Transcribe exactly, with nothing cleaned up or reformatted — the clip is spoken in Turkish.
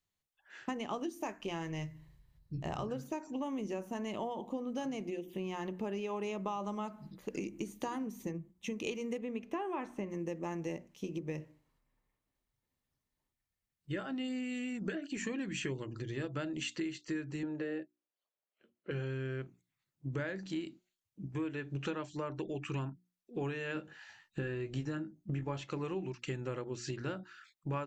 Hani alırsak yani. E, alırsak bulamayacağız. Hani o konuda ne diyorsun yani parayı oraya bağlamak e, ister misin? Çünkü elinde bir miktar var senin de bendeki gibi. Yani belki şöyle bir şey olabilir ya. Ben iş değiştirdiğimde eee, belki böyle bu taraflarda oturan, oraya eee, giden bir başkaları olur kendi arabasıyla.